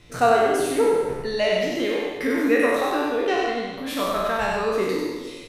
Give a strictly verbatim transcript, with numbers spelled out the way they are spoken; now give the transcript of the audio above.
Travaillons sur la vidéo que vous êtes en train de regarder. Du coup, je suis en train de faire la voix off et tout.